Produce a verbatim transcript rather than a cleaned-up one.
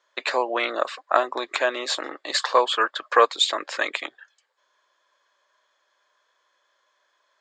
The Catholic wing of Anglicanism is closer to Protestant thinking.